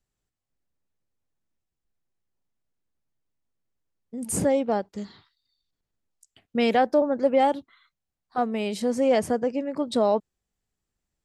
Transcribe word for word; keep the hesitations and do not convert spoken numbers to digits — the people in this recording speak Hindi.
सही बात है। मेरा तो मतलब यार हमेशा से ही ऐसा था कि मेरे को जॉब